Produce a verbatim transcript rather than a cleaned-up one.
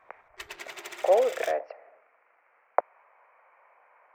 Кол играть.